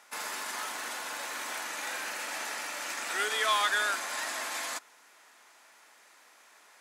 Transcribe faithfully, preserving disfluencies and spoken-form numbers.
Through the auger.